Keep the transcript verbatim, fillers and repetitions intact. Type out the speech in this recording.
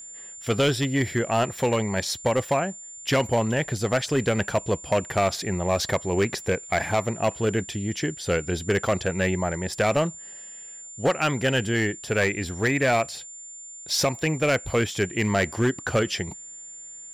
For those of you who aren't following my Spotify, jump on there because I've actually done a couple of podcasts in the last couple of weeks that I haven't uploaded to YouTube. So there's a bit of content there you might have missed out on. What I'm going to do today is read out something that I posted in my group coaching.